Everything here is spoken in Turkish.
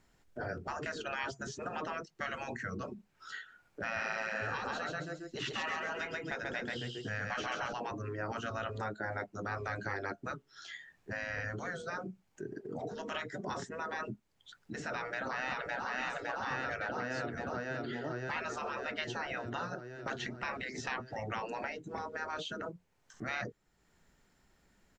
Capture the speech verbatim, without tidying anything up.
Evet, Balıkesir Üniversitesi'nde matematik bölümü okuyordum. Ee, ancak iş dünyasına gitmede pek e, başarılı olamadım ya, hocalarımdan kaynaklı, benden kaynaklı. Ee, bu yüzden e, okulu bırakıp aslında ben liseden beri hayalime, hayalime, hayalime, hayalime, hayalime, hayalime. Aynı zamanda geçen yılda açıktan bilgisayar programlama eğitimi almaya başladım ve